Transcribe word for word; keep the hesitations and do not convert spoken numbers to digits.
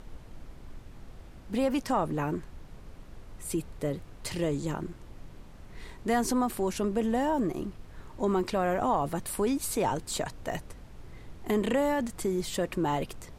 Bredvid tavlan sitter tröjan. Den som man får som belöning om man klarar av att få i sig allt köttet. En röd t-shirt märkt